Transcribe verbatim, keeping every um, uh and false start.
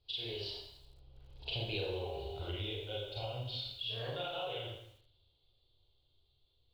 trees can be a little greedy at times. Sure. Not